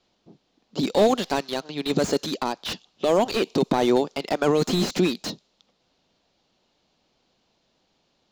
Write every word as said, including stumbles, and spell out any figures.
The Old Nanyang University Arch, Lorong eight Toa Payoh and Admiralty Street.